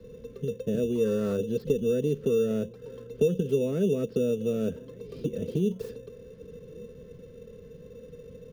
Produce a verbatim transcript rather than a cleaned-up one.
Yeah, we are uh, just getting ready for uh, fourth of July. Lots of uh, heat.